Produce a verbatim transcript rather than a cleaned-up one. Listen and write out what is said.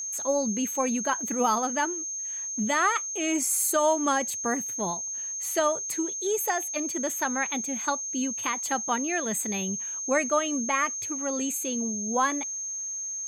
old before you got through all of them. That is so much birthful. So to ease us into the summer and to help you catch up on your listening, we're going back to releasing one